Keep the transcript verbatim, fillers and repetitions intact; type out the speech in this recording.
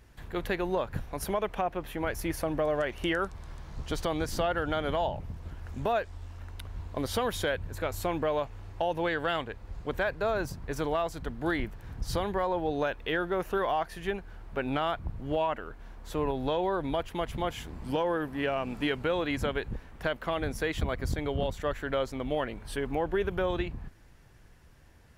go take a look. On some other pop-ups, you might see Sunbrella right here, just on this side, or none at all. But on the Somerset, it's got Sunbrella all the way around it. What that does is it allows it to breathe. Sunbrella will let air go through, oxygen, but not water. So it'll lower, much, much, much lower the, um, the abilities of it to have condensation like a single wall structure does in the morning. So you have more breathability.